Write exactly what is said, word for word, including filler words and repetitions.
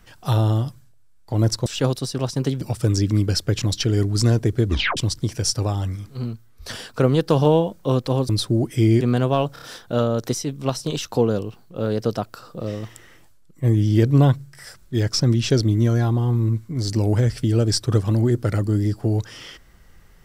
A konec všeho, co si vlastně teď... Ofenzivní bezpečnost, čili různé typy bezpečnostních testování. Hmm. Kromě toho, toho i jmenoval, ty jsi vlastně i školil, je to tak? Jednak, jak jsem výše zmínil, já mám z dlouhé chvíle vystudovanou i pedagogiku.